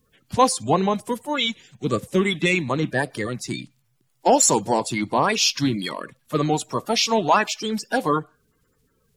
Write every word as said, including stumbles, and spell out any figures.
plus one month for free with a thirty-day money-back guarantee. Also brought to you by StreamYard, for the most professional live streams ever.